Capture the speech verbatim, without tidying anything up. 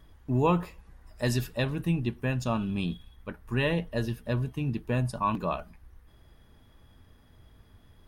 Work as if everything depends on me, but pray as if everything depends on God.